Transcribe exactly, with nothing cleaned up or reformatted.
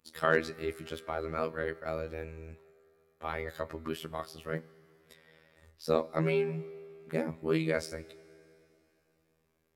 cards if you just buy them outright rather than buying a couple booster boxes, right? So, I mean, yeah, what do you guys think?